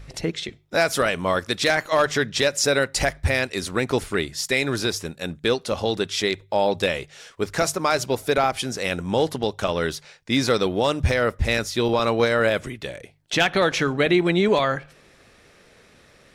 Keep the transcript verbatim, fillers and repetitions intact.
it takes you. That's right, Mark. The Jack Archer Jet Setter Tech Pant is wrinkle-free, stain-resistant, and built to hold its shape all day. With customizable fit options and multiple colors, these are the one pair of pants you'll want to wear every day. Jack Archer, ready when you are.